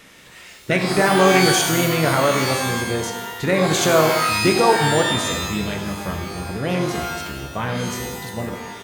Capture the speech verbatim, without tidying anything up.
Thank you for downloading or streaming or however you're listening to this. Today on the show, Viggo Mortensen, who you might know from Lord of the Rings and History of Violence, which is one of them.